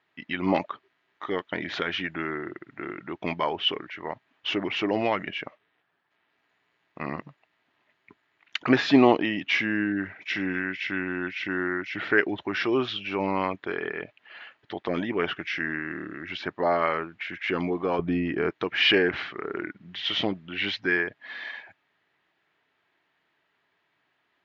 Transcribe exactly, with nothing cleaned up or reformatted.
il manque quand, quand il s'agit de, de, de combat au sol, tu vois. Selon, selon moi, bien sûr. Mhm. Mais sinon, et tu, tu, tu, tu, tu fais autre chose durant tes, ton temps libre? Est-ce que tu, je sais pas, tu, tu aimes regarder euh, Top Chef? Euh, ce sont juste des...